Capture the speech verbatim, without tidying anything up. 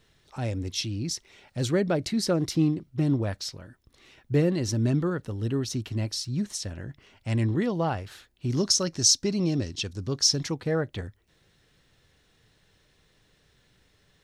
I Am the Cheese, as read by Tucson teen Ben Wexler. Ben is a member of the Literacy Connects Youth Center, and in real life, he looks like the spitting image of the book's central character,